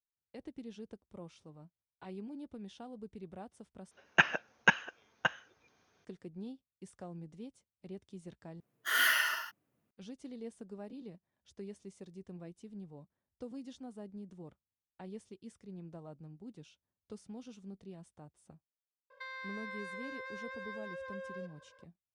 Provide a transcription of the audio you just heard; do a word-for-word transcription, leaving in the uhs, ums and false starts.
Это пережиток прошлого, а ему не помешало бы перебраться в пространство. Несколько дней искал медведь редкий зеркальный. Жители леса говорили, что если сердитым войти в него, то выйдешь на задний двор, а если искренним да ладным будешь, то сможешь внутри остаться. Многие звери уже побывали в том теремочке.